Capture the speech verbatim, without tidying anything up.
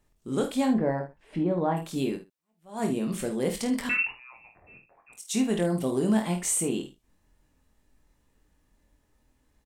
Look younger, feel like you. Volume for lift and comfort. Juvederm Voluma X C.